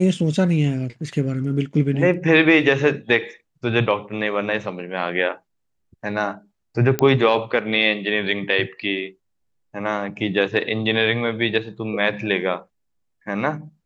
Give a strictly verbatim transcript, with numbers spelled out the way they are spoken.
ये सोचा नहीं है यार इसके बारे में, बिल्कुल भी नहीं। नहीं फिर भी जैसे देख, तुझे डॉक्टर नहीं बनना, ही समझ में आ गया है ना। तुझे कोई जॉब करनी है इंजीनियरिंग टाइप की, है ना, कि जैसे इंजीनियरिंग में भी जैसे तू मैथ लेगा, है ना,